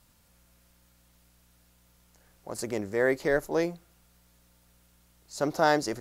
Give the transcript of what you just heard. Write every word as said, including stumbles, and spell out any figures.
Once again, very carefully. Sometimes if